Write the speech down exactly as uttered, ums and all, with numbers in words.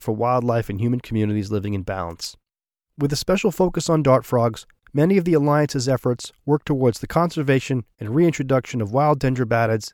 for wildlife and human communities living in balance. With a special focus on dart frogs, many of the Alliance's efforts work towards the conservation and reintroduction of wild dendrobatids